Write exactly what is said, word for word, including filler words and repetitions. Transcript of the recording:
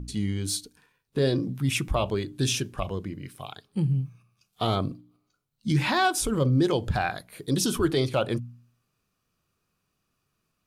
used, then we should probably this should probably be fine. Mm-hmm. Um, you have sort of a middle pack, and this is where things got in.